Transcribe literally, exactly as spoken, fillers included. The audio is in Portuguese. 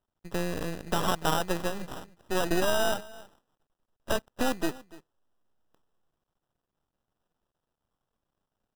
engarradadas, né? Aquilo ali é, é tudo.